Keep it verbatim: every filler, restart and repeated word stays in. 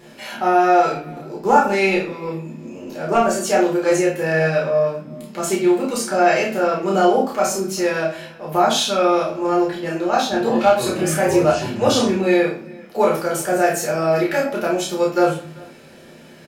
Главный, главная статья «Новой газеты» последнего выпуска – это монолог, по сути, ваш, монолог Елены Милашиной о том, как все происходило. Можем ли мы коротко рассказать рекап, потому что вот даже